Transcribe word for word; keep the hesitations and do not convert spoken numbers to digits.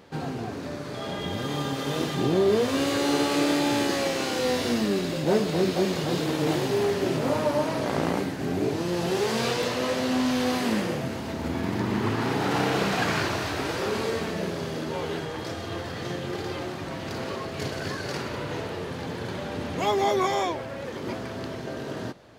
Whoa, whoa, whoa!